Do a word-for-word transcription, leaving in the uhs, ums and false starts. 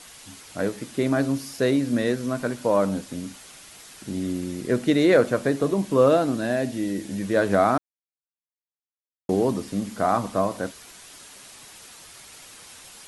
Aí eu fiquei mais uns seis meses na Califórnia, assim. E eu queria, eu tinha feito todo um plano, né, de, de viajar todo, assim, de carro e tal, até